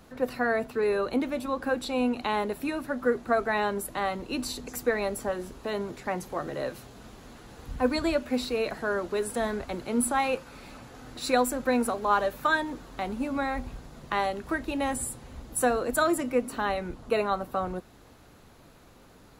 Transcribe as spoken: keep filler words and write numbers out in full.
worked with her through individual coaching and a few of her group programs, and each experience has been transformative. I really appreciate her wisdom and insight. She also brings a lot of fun and humor and quirkiness, so it's always a good time getting on the phone with her.